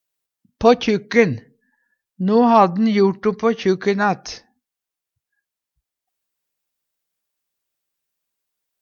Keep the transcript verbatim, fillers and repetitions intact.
På tjukken. Nå hadde han gjort det på tjukken att.